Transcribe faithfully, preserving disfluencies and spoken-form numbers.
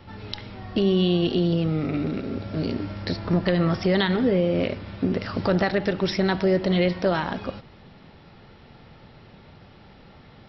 y, y pues como que me emociona, ¿no? De, de cuánta repercusión ha podido tener esto a